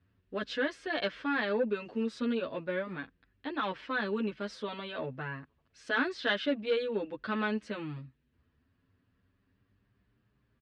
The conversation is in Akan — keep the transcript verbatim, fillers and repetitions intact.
Wɔkyerɛ sɛ ɛfa a ɛwɔ benkum so no yɛ ɔbarima, ɛna ɔfa a ɛwɔ nifa so no yɛ ɔbaa. Saa nsrahwɛbea yi wɔ Bukamantam mu.